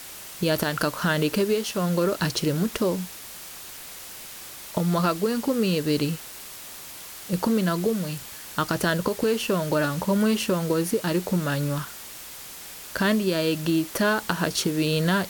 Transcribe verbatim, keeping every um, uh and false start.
yatandika kuhandiika ebyeshongoro akiri muto. Omu mwaka gw'enkumi ibiri ekumi na gumwe akatandika okweshongora nk'omweshongozi arikumanywa kandi yayegiita aha kibiina